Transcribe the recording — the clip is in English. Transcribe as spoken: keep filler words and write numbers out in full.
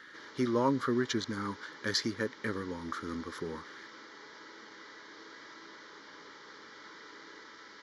He longed for riches now as he had ever longed for them before.